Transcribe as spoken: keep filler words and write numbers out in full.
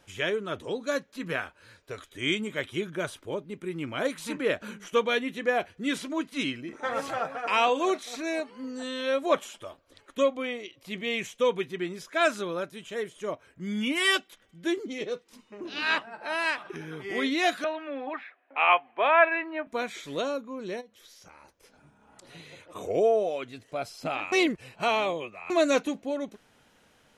Езжаю надолго от тебя, так ты никаких господ не принимай к себе, чтобы они тебя не смутили. А лучше э, вот что. Кто бы тебе и что бы тебе ни сказывал, отвечай все «нет, да нет». Уехал муж, а барыня пошла гулять в сад. Ходит по саду, а на ту пору